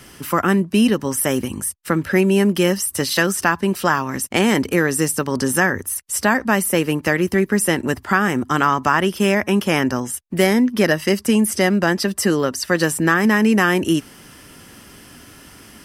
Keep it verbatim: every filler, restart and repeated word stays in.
for unbeatable savings. From premium gifts to show-stopping flowers and irresistible desserts, start by saving thirty-three percent with Prime on all body care and candles. Then get a fifteen-stem bunch of tulips for just nine ninety-nine each.